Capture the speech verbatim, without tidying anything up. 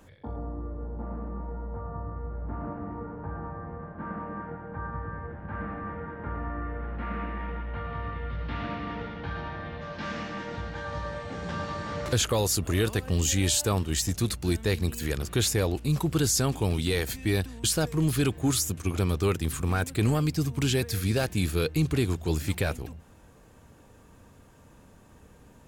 A Escola Superior de Tecnologia e Gestão do Instituto Politécnico de Viana do Castelo, em cooperação com o I E F P, está a promover o curso de Programador de Informática no âmbito do projeto Vida Ativa Emprego Qualificado.